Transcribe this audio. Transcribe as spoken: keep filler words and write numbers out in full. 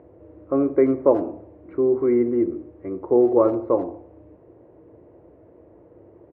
黄丁凤、楚慧琳 and Ko Guan Song.